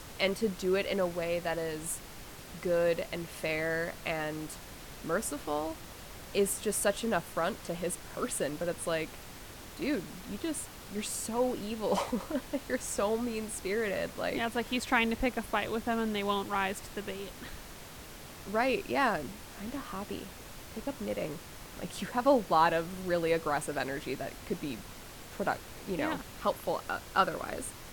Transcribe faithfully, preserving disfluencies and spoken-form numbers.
and to do it in a way that is good and fair and merciful is just such an affront to his person. But it's like, dude, you just, you're so evil. You're so mean-spirited. Like, yeah, it's like he's trying to pick a fight with them and they won't rise to the bait. Right, yeah. Find a hobby. Pick up knitting. Like, you have a lot of really aggressive energy that could be product, you know, yeah. helpful uh, otherwise.